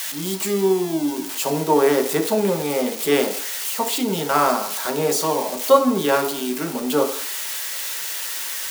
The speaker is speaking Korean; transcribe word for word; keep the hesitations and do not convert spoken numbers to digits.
이 주 정도의 대통령에게 혁신이나 당에서 어떤 이야기를 먼저